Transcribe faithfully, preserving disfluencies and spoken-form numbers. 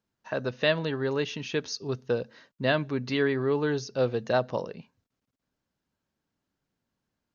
Had the family relationships with the Nambudiri rulers of Edapally.